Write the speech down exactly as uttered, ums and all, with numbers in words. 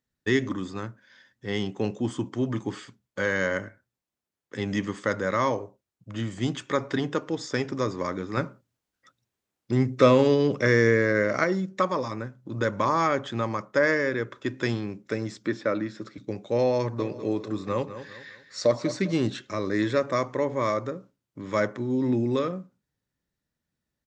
negros, né, em concurso público f- é, em nível federal de vinte para trinta por cento das vagas, né? Então, é, aí tava lá, né? O debate na matéria, porque tem, tem especialistas que concordam, outros não. Só que o seguinte, a lei já está aprovada, vai para o Lula